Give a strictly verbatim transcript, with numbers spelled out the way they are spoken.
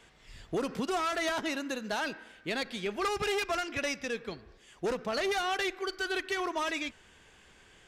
ஒரு புது ஆடையாக இருந்திருந்தால் எனக்கு எவ்வளவு பெரிய பலன் கிடைத்திருக்கும். ஒரு பழைய ஆடை கொடுத்ததற்கே ஒரு மாளிகை.